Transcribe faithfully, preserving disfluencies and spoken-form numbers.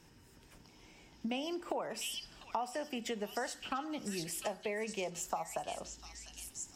Main Course also featured the first prominent use of Barry Gibb's falsetto.